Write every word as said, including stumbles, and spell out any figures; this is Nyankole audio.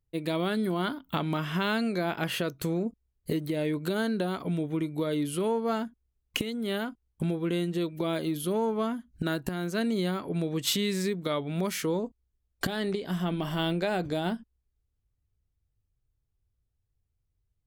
negabanywa amahanga ashatu erya Uganda omu buri gwa izooba, Kenya omu burengye bwa izooba na Tanzania omu bukiizi bwa bumosho. Kandi aha mahanga aga